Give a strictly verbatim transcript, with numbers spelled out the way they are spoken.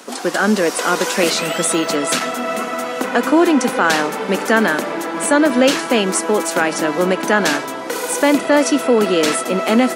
with under its arbitration procedures. According to File, McDonough, son of late famed sports writer Will McDonough, spent thirty-four years in N F